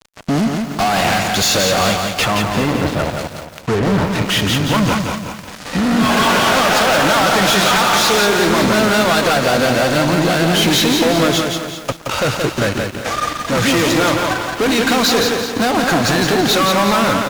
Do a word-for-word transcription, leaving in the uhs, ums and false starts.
I have to say I can't hear the film. Really? I think she's wonderful. Oh, sorry, no, I think she's absolutely wonderful. No, no, I don't, I don't, I don't, I don't, she's almost a perfect lady. No, she is, no. Really, you can't see it? No, I can't see it at all, so I'm on my own.